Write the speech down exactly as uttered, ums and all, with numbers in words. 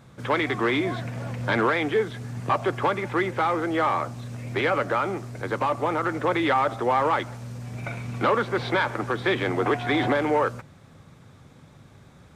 twenty degrees and ranges up to twenty-three thousand yards. The other gun is about one hundred twenty yards to our right. Notice the snap and precision with which these men work.